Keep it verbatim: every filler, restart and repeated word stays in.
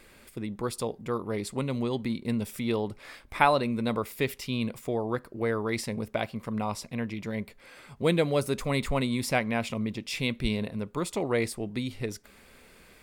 for the Bristol Dirt Race. Wyndham will be in the field, piloting the number fifteen for Rick Ware Racing with backing from N O S Energy Drink. Wyndham was the twenty twenty U S A C National Midget Champion, and the Bristol race will be his